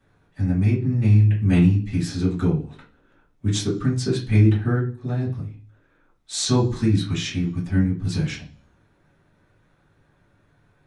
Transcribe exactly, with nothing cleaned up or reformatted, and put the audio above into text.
And the maiden named many pieces of gold, which the princess paid her gladly, so pleased was she with her new possession.